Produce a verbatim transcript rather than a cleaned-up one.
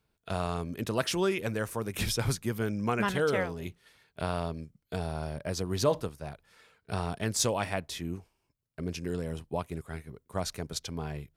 um, intellectually, and therefore the gifts I was given monetarily, monetarily. Um, uh, as a result of that. Uh, and so I had to, I mentioned earlier, I was walking across campus to my